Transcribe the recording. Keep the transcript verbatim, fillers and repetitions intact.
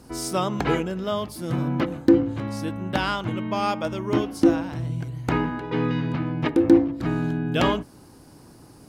Sunburned and lonesome, sitting down in a bar by the roadside. Don't